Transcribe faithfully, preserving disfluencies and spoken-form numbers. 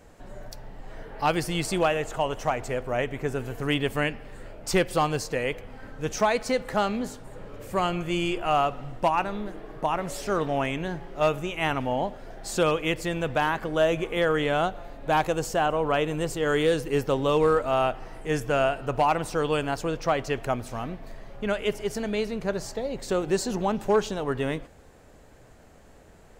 Obviously, you see why it's called a tri-tip, right? Because of the three different tips on the steak. The tri-tip comes from the uh, bottom bottom sirloin of the animal. So it's in the back leg area, back of the saddle, right? In this area is, is the lower, uh, is the, the bottom sirloin. That's where the tri-tip comes from. You know, it's, it's an amazing cut of steak. So this is one portion that we're doing.